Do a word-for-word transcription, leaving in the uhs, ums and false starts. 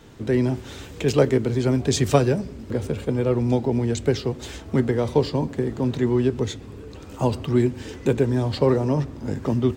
proteína, que es la que precisamente si falla, que hace generar un moco muy espeso, muy pegajoso, que contribuye pues a obstruir determinados órganos, eh, conductos.